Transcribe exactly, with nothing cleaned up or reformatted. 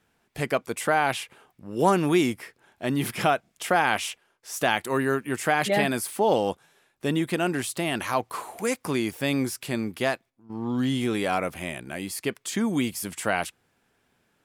pick up the trash one week and you've got trash stacked, or your, your trash yeah. can is full, then you can understand how quickly things can get really out of hand. Now, you skip two weeks of trash